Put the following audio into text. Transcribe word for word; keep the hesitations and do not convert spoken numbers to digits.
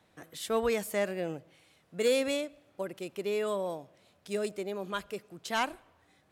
Yo voy a ser breve porque creo que hoy tenemos más que escuchar